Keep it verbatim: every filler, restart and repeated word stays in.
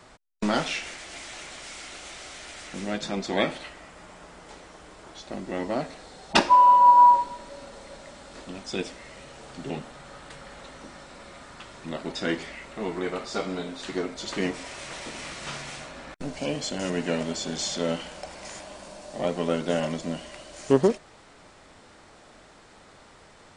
Mash from right hand to left. Stand well back. And that's it. Done. And that will take probably about seven minutes to get up to steam. Okay, so here we go. This is uh, high below down, isn't it? Mm-hmm.